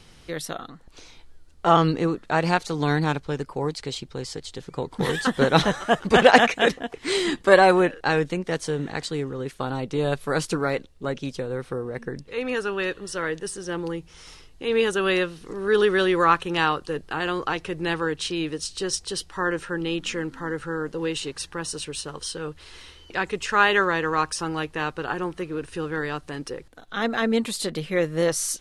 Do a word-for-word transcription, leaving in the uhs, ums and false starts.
your song? Um, it, I'd have to learn how to play the chords because she plays such difficult chords. But uh, but I could. But I would I would think that's a, actually a really fun idea for us to write like each other for a record. Amy has a way. Of, I'm sorry, this is Emily. Amy has a way of really, really rocking out that I don't, I could never achieve. It's just, just part of her nature and part of her, the way she expresses herself. So I could try to write a rock song like that, but I don't think it would feel very authentic. I'm, I'm interested to hear this